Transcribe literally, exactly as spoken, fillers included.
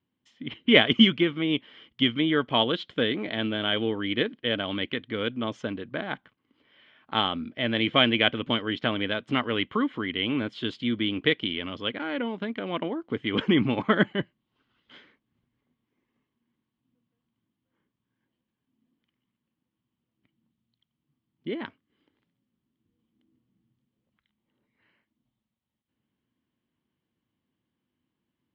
Yeah, you give me give me your polished thing, and then I will read it, and I'll make it good, and I'll send it back. Um, and then he finally got to the point where he's telling me that's not really proofreading, that's just you being picky. And I was like, I don't think I want to work with you anymore. Yeah.